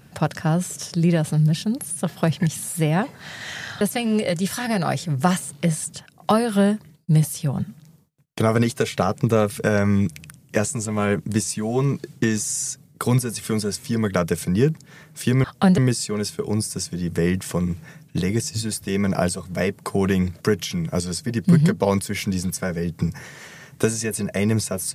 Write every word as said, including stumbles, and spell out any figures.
Podcast Leaders and Missions. Da freue ich mich sehr. Deswegen die Frage an euch, was ist eure Mission? Genau, wenn ich da starten darf. Ähm, erstens einmal, Vision ist grundsätzlich für uns als Firma klar definiert. Firmenmission ist für uns, dass wir die Welt von Legacy-Systemen als auch Vibe-Coding bridgen. Also dass wir die Brücke mhm. bauen zwischen diesen zwei Welten. Das ist jetzt in einem Satz